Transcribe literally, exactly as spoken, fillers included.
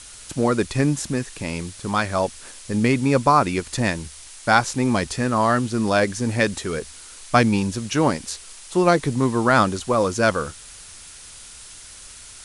Once more the tinsmith came to my help and made me a body of tin, fastening my tin arms and legs and head to it by means of joints, so that I could move around as well as ever.